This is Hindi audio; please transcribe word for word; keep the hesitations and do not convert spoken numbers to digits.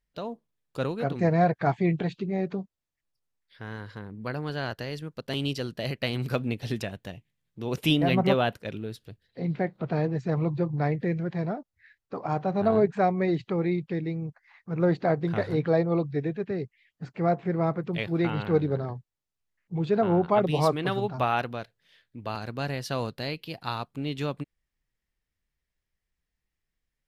बताओ, करोगे करते तुम? हैं ना यार, काफी इंटरेस्टिंग है ये तो। हाँ हाँ, बड़ा मजा आता है इसमें, पता ही नहीं चलता है टाइम कब निकल जाता है। दो तीन यार घंटे मतलब बात कर लो इस पे। इनफैक्ट पता है, जैसे हम लोग जब नाइन टेंथ में थे ना, तो आता था ना वो हाँ एग्जाम में स्टोरी टेलिंग, मतलब स्टार्टिंग का हाँ हाँ। एक लाइन वो लोग दे देते थे, उसके बाद फिर वहां पे तुम ए, पूरी एक स्टोरी हाँ बनाओ। मुझे ना वो हाँ, पार्ट अभी बहुत इसमें ना वो पसंद था। बार बार बार बार ऐसा होता है कि आपने जो अपनी